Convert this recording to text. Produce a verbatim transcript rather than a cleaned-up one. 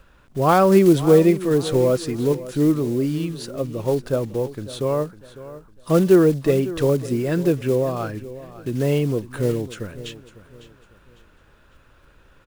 While he was waiting for his horse, he looked through the leaves of the hotel book and saw under a date towards the end of July the name of Colonel Trench.